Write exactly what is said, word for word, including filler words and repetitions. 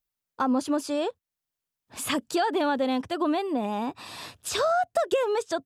あ、もしもし、さっきは電話出なくてごめんね。ちょっとゲームしちゃっ